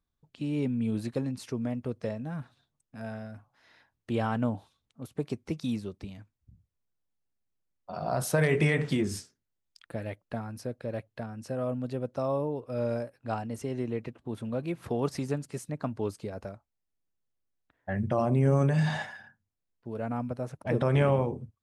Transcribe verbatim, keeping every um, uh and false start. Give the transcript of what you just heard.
कि musical instrument होता है ना, पियानो, उस पे कितनी कीज होती हैं? आ, sir eighty eight keys. Correct answer, correct answer. और मुझे बताओ, अ, गाने से रिलेटेड पूछूंगा कि फोर सीजन्स किसने कंपोज किया था? एंटोनियो ने। पूरा नाम बता सकते हो? एंटोनियो। पूरा।